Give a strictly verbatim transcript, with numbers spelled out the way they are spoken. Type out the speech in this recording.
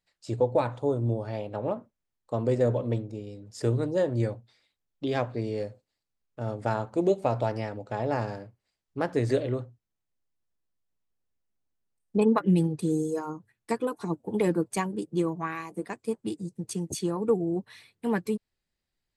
chỉ có quạt thôi, mùa hè nóng lắm. Còn bây giờ bọn mình thì sướng hơn rất là nhiều. Đi học thì ờ, vào cứ bước vào tòa nhà một cái là mát rười rượi luôn. Bên bọn mình thì ờ, các lớp học cũng đều được trang bị điều hòa rồi các thiết bị trình chiếu đủ. Nhưng mà tuy